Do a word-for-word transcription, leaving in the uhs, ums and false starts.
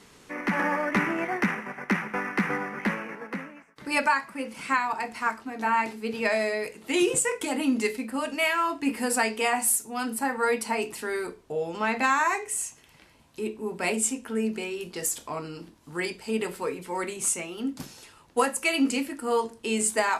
We are back with how I pack my bag video. These are getting difficult now because I guess once I rotate through all my bags, it will basically be just on repeat of what you've already seen. What's getting difficult is that